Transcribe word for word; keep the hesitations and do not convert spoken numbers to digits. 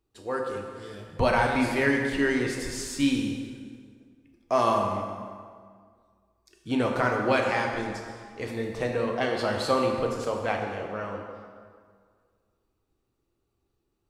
it's working. Yeah. But I'd be very curious to see, um, you know, kind of what happens if Nintendo, I'm sorry, Sony puts itself back in that realm.